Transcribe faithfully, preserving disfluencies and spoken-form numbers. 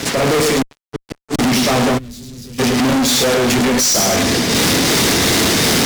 para defender o Estado da sério adversário.